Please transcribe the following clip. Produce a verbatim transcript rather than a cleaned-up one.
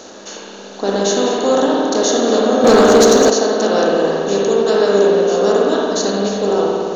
Quan això ocorre, ja som damunt de la festa de Santa Bàrbara i a punt de veure'm la barba a Sant Nicolau.